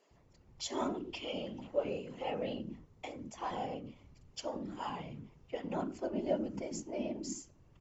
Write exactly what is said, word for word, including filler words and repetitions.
Chungking Hui Herring and Tai Chong Hai. You're not familiar with these names?